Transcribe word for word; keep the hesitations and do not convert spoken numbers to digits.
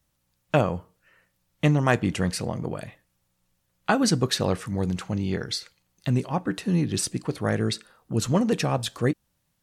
Oh, and there might be drinks along the way. I was a bookseller for more than twenty years, and the opportunity to speak with writers was one of the job's great